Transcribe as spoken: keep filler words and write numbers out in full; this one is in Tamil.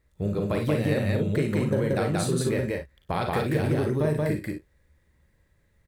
உங்க பையனை மூக்கை நோண்ட வேண்டாம்னு சொல்லுங்க. பார்க்கவே அருவருப்பா இருக்கு.